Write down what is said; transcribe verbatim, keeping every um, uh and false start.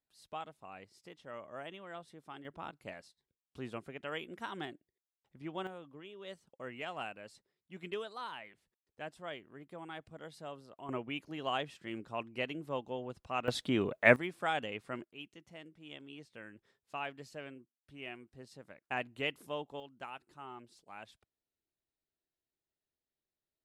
Spotify, Stitcher, or anywhere else you find your podcast. Please don't forget to rate and comment. If you want to agree with or yell at us, you can do it live. That's right, Rico and I put ourselves on a weekly live stream called Getting Vocal with Pod Askew every Friday from eight to ten p.m. Eastern, five to seven p.m. Pacific at getvocal dot com slash